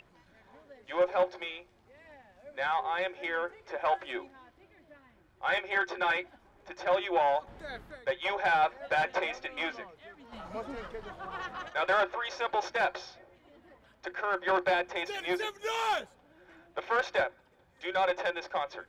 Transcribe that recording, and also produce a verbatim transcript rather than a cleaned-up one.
You have helped me. Now I am here to help you. I am here tonight to tell you all that you have bad taste in music. Now there are three simple steps to curb your bad taste in music. The first step, do not attend this concert.